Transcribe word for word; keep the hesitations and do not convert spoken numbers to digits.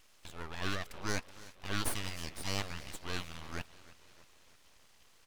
So why you have to work? How you feeling the exam is where you